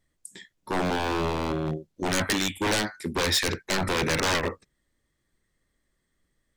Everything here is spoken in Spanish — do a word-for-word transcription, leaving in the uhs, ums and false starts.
como una película que puede ser tanto de terror